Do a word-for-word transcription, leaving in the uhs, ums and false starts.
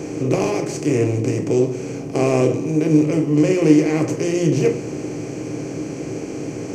dark-skinned people, uh, mainly out of Egypt.